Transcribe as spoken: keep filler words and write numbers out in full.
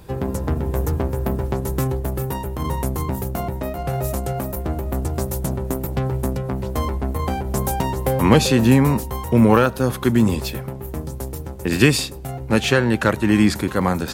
Мы сидим у Мурата в кабинете. Здесь начальник артиллерийской команды